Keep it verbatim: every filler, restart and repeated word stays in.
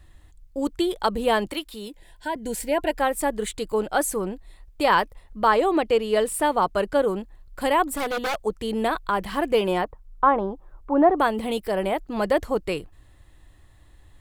ऊती अभियांत्रिकी हा दुसऱ्या प्रकारचा दृष्टिकोन असून त्यात बायोमटेरियल्सचा वापर करून खराब झालेल्या ऊतींना आधार देण्यात आणि पुनर्बांधणी करण्यात मदत होते.